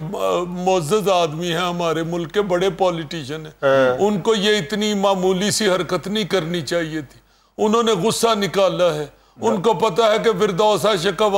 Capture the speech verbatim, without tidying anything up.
मोअज़्ज़ज़ आदमी है, हमारे मुल्क के बड़े पॉलिटिशियन हैं, उनको ये इतनी मामूली सी हरकत नहीं करनी चाहिए थी। उन्होंने गुस्सा निकाला है, उनको पता है कि फिरदौस आशिक़